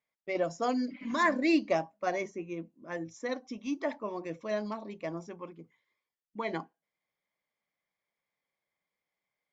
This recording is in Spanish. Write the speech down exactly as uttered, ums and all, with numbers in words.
pero son más ricas, parece que al ser chiquitas como que fueran más ricas, no sé por qué. Bueno,